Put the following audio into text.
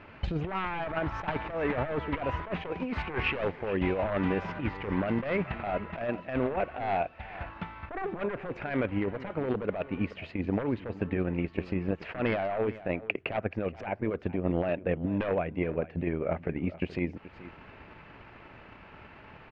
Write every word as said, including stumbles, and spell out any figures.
This is Live. I'm Cy Kelly, your host. We got a special Easter show for you on this Easter Monday, um, and and what uh, what a wonderful time of year. We'll talk a little bit about the Easter season. What are we supposed to do in the Easter season? It's funny. I always think Catholics know exactly what to do in Lent. They have no idea what to do uh, for the Easter season.